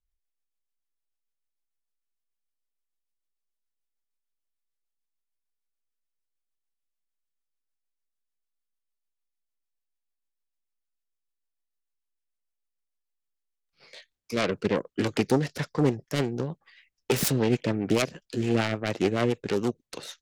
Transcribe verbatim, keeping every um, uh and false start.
Claro, pero lo que tú me estás comentando, eso debe cambiar la variedad de productos.